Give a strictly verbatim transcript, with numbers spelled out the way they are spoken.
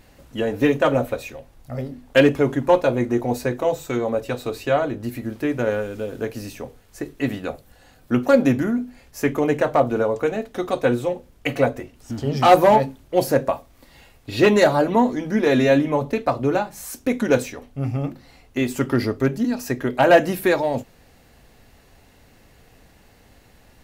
Il y a une véritable inflation. Oui. Elle est préoccupante avec des conséquences en matière sociale et de difficultés d'acquisition. C'est évident. Le problème des bulles, c'est qu'on est capable de les reconnaître que quand elles ont éclaté. Avant, on ne sait pas. Généralement, une bulle, elle est alimentée par de la spéculation. Mm-hmm. Et ce que je peux dire, c'est qu'à la différence